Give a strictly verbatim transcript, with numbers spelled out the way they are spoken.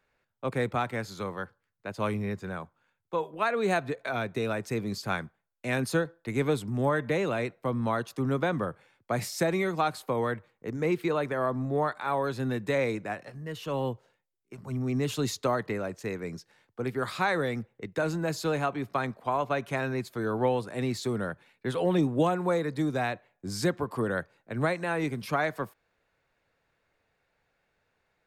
Okay, podcast is over. That's all you needed to know. But why do we have uh, daylight savings time? Answer, to give us more daylight from March through November. By setting your clocks forward, it may feel like there are more hours in the day, that initial, when we initially start daylight savings. But if you're hiring, it doesn't necessarily help you find qualified candidates for your roles any sooner. There's only one way to do that, ZipRecruiter. And right now you can try it for